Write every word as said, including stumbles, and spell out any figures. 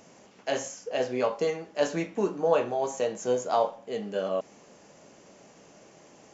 as as we obtain as we put more and more sensors out in the